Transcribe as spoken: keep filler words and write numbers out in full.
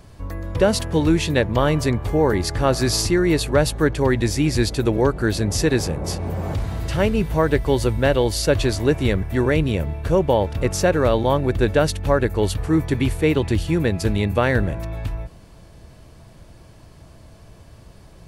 Dust pollution at mines and quarries causes serious respiratory diseases to the workers and citizens. Tiny particles of metals such as lithium, uranium, cobalt, et cetera along with the dust particles prove to be fatal to humans and the environment.